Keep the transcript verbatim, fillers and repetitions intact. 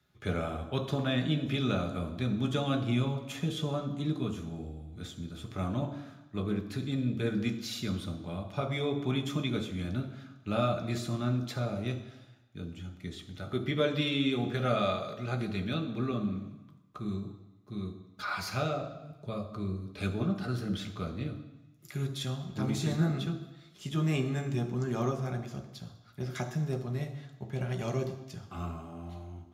별아, 오톤의 인 빌라 가운데 무정한 이어 최소한 읽어주오 였습니다. 소프라노 로베르트 인베르디치 염성과 파비오 보니초니가 지휘하는 라 리소난차의 연주 함께 했습니다. 그 비발디 오페라를 하게 되면 물론 그, 그 가사과 그 대본은 다른 사람이 쓸 거 아니에요? 그렇죠. 당시에는 기존에 있는 대본을 여러 사람이 썼죠. 그래서 같은 대본에 오페라가 여럿 있죠. 아.